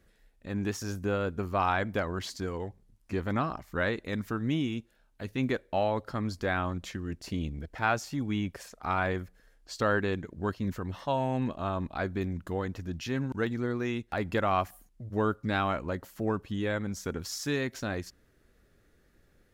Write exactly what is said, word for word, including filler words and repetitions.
And this is the the vibe that we're still giving off, right? And for me, I think it all comes down to routine. The past few weeks, I've started working from home. Um, I've been going to the gym regularly. I get off work now at like four p.m. instead of six. And I